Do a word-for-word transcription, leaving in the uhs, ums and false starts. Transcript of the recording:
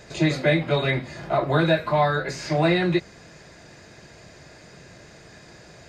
Chase Bank building uh, where that car slammed